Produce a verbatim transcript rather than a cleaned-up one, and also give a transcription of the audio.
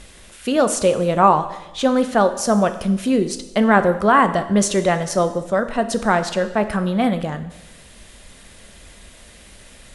feel stately at all. She only felt somewhat confused and rather glad that Mister Dennis Oglethorpe had surprised her by coming in again.